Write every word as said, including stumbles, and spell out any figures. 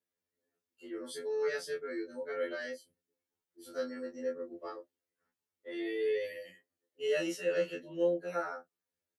que yo no sé cómo voy a hacer, pero yo tengo que arreglar eso. Eso también me tiene preocupado. Eh, y ella dice, es que tú nunca,